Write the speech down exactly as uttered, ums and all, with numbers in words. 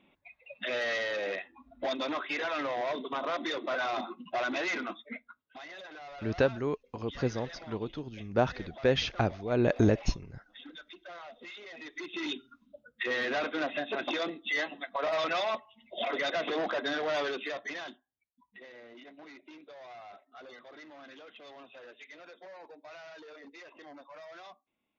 eh, cuando no giraron los autos más rápidos para, para medirnos. Le tableau représente le retour d'une barque de pêche à voile latine. Eh, darte una sensación si hemos mejorado o no, porque acá se busca tener buena velocidad final eh, y es muy distinto a, a lo que corrimos en el ocho de Buenos Aires, así que no te puedo comparar, Ale, hoy en día si hemos mejorado o no,